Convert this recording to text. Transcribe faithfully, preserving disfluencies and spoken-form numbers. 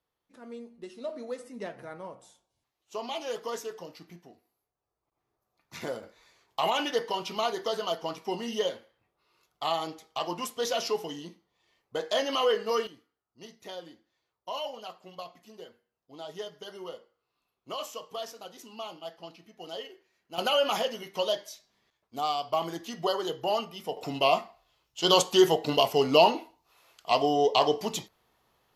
coming, they should not be wasting their granuts. Some man they call say country people. I want me the country man, they call say my country for me here. And I go do special show for you. But any man will know you, me tell you. All una kumba picking them, una hear very well. Not surprised that this man, my country people, now now, now in my head recollect. Now Bamileki boy with a bond for kumba. So don't stay for kumba for long. I go I go put it.